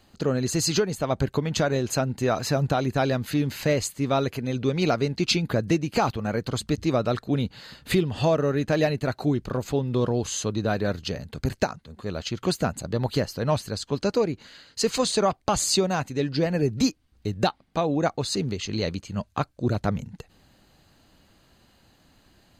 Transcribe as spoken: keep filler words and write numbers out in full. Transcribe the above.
Negli stessi giorni stava per cominciare il Santal Italian Film Festival, che nel duemilaventicinque ha dedicato una retrospettiva ad alcuni film horror italiani, tra cui Profondo Rosso di Dario Argento. Pertanto in quella circostanza abbiamo chiesto ai nostri ascoltatori se fossero appassionati del genere di e da paura o se invece li evitino accuratamente.